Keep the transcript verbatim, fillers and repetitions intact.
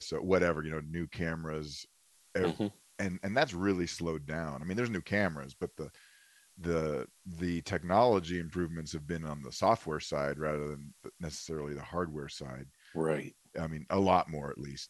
So whatever, you know, new cameras, mm-hmm. and and that's really slowed down. I mean, there's new cameras, but the the the technology improvements have been on the software side rather than necessarily the hardware side. Right. I mean, a lot more at least.